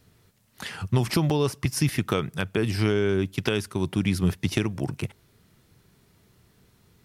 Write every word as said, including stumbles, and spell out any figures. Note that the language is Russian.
Но в чем была специфика, опять же, китайского туризма в Петербурге?